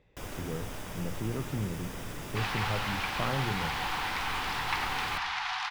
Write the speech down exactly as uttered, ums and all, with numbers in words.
to work in the theater community. This can help you find your niche.